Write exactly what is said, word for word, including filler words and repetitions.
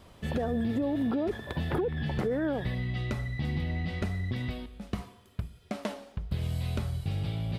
Smells so good. Good girl.